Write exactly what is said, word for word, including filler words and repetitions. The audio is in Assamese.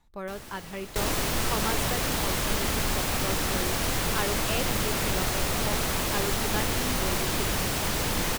ওপৰত আধাৰিত সমাজবাদী অৰ্থনৈতিক চক্ৰৰ প্ৰয়োগ আৰু এক যুগ নিৰপেক্ষ আৰু বিমানহীন বৈদেশিক নীতি।